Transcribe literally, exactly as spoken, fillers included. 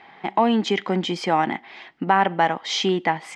o in circoncisione, barbaro, sciita,